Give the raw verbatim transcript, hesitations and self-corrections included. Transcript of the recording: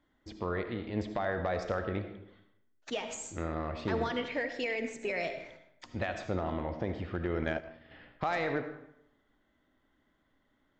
Inspira- inspired by Starkitty? Yes. Oh, she I was... wanted her here in spirit. That's phenomenal. Thank you for doing that. Hi, everyone.